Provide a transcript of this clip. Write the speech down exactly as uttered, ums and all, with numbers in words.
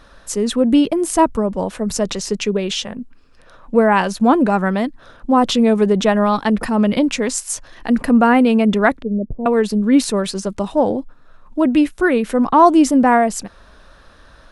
would be inseparable from such a situation, whereas one government, watching over the general and common interests and combining and directing the powers and resources of the whole, would be free from all these embarrassments.